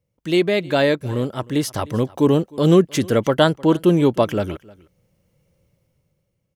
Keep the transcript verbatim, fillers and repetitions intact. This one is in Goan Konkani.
प्लेबॅक गायक म्हणून आपली स्थापणूक करून अनूज चित्रपटांत परतून येवपाक लागलो.